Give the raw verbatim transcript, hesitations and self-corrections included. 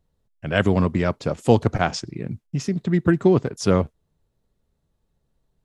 and everyone will be up to full capacity. And he seemed to be pretty cool with it. So